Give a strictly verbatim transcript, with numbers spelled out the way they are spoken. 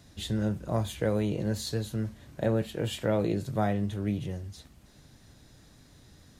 of Australia in a system by which Australia is divided into regions.